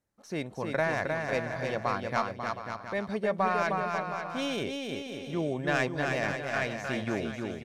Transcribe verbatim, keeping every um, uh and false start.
วัคซีนคนแรกเป็นพยาบาลครับเป็นพยาบาลที่อยู่ในแผนก ไอ ซี ยู